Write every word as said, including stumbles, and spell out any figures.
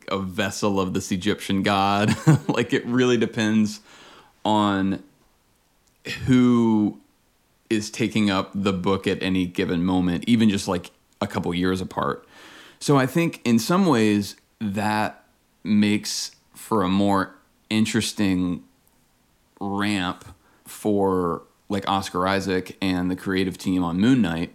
a vessel of this Egyptian god. Like, it really depends on who is taking up the book at any given moment, even just like a couple years apart. So I think in some ways that makes for a more interesting ramp for like Oscar Isaac and the creative team on Moon Knight,